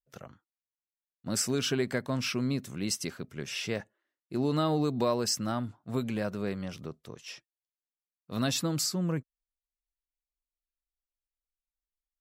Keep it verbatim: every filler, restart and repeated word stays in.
ветром. Мы слышали, как он шумит в листьях и плюще, и луна улыбалась нам, выглядывая между туч. В ночном сумраке